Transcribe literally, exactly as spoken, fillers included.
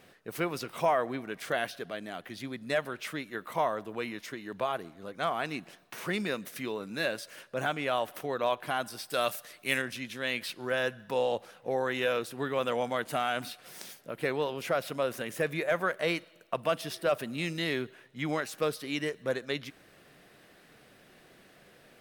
If it was a car, we would have trashed it by now because you would never treat your car the way you treat your body. You're like, no, I need premium fuel in this. But how many of y'all have poured all kinds of stuff, energy drinks, Red Bull, Oreos? We're going there one more time. Okay, well, we'll try some other things. Have you ever ate a bunch of stuff and you knew you weren't supposed to eat it, but it made you